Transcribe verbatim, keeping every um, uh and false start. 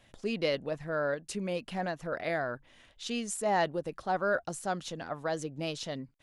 pleaded with her to make Kenneth her heir. She said with a clever assumption of resignation,